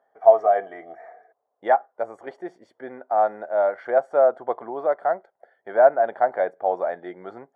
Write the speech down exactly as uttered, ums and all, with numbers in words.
Pause einlegen. Ja, das ist richtig. Ich bin an äh, schwerster Tuberkulose erkrankt. Wir werden eine Krankheitspause einlegen müssen.